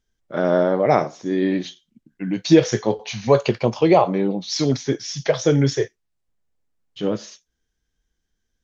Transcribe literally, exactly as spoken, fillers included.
Euh, voilà, c'est le pire, c'est quand tu vois que quelqu'un te regarde, mais on- si on le sait, si personne ne le sait, tu vois.